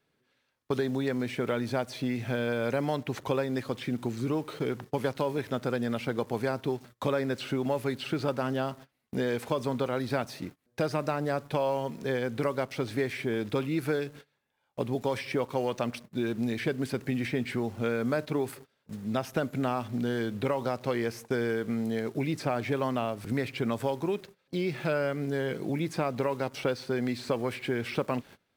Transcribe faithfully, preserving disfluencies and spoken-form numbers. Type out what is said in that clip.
Podejmujemy się realizacji remontów kolejnych odcinków dróg powiatowych na terenie naszego powiatu. Kolejne trzy umowy i trzy zadania wchodzą do realizacji. Te zadania to droga przez wieś Doliwy o długości około tam siedemset pięćdziesiąt metrów. Następna droga to jest ulica Zielona w mieście Nowogród i ulica droga przez miejscowość Szczepan.